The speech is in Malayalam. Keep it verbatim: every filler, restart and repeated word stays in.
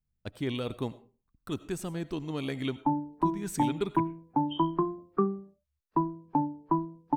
ബാക്കി എല്ലാവർക്കും കൃത്യസമയത്തൊന്നുമല്ലെങ്കിലും പുതിയ സിലിണ്ടർ കിട്ടും.